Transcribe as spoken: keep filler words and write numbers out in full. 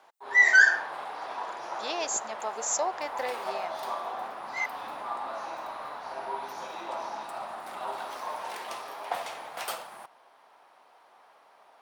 Песня по высокой траве.